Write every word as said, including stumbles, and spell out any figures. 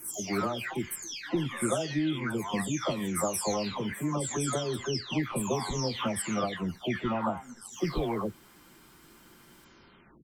Guraški, timski radiji izuzetno bitan i zahvalan svima koji daju svoj stručan doprinos našim radnim skupinama i provođačima.